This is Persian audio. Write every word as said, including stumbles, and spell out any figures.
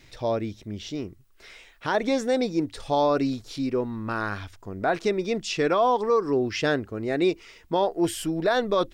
تاریک میشیم هرگز نمیگیم تاریکی رو محو کن، بلکه میگیم چراغ رو روشن کن. یعنی ما اصولاً با